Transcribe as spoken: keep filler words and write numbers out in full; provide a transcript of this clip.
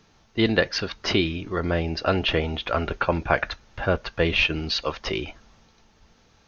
The index of "T" remains unchanged under compact perturbations of "T".